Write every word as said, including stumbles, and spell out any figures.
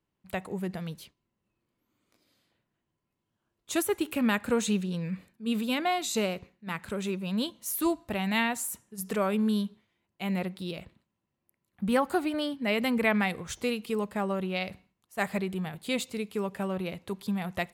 tak uvedomiť. Čo sa týka makroživín, my vieme, že makroživiny sú pre nás zdrojmi energie. Bielkoviny na jeden gram majú štyri kilokalórie, sacharidy majú tiež štyri kilokalórie, tuky majú tak